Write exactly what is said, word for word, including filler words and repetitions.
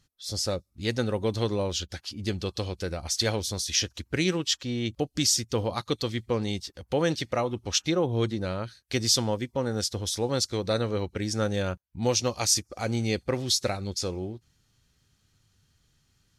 som sa jeden rok odhodlal, že tak idem do toho teda a stiahol som si všetky príručky, popisy toho, ako to vyplniť. Poviem ti pravdu, po štyroch hodinách, kedy som mal vyplnené z toho slovenského daňového priznania, možno asi ani nie prvú stranu celú,